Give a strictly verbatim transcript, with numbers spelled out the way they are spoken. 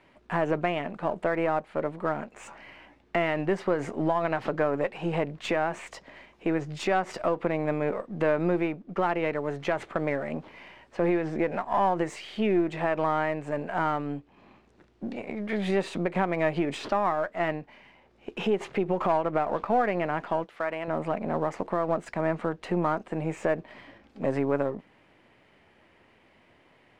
has a band called thirty odd Foot of Grunts. And this was long enough ago that he had just, he was just opening the, mo the movie Gladiator was just premiering. So he was getting all these huge headlines and um, just becoming a huge star. And he, people called about recording, and I called Freddie and I was like, you know, Russell Crowe wants to come in for two months. And he said, is he with a